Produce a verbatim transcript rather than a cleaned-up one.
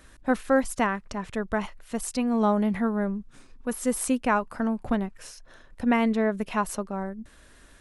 Her first act after breakfasting alone in her room was to seek out Colonel Quinnox, commander of the castle guard.